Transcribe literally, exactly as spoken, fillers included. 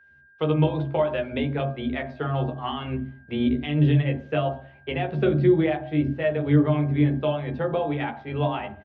for the most part, that make up the externals on the engine itself. In episode two, we actually said that we were going to be installing the turbo. We actually lied.